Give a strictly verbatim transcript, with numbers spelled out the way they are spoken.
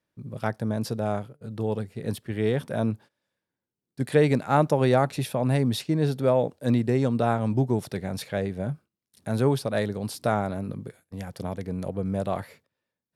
raakten mensen daardoor geïnspireerd. En toen kreeg ik een aantal reacties van, hey, misschien is het wel een idee om daar een boek over te gaan schrijven. En zo is dat eigenlijk ontstaan. En ja, toen had ik een, op een middag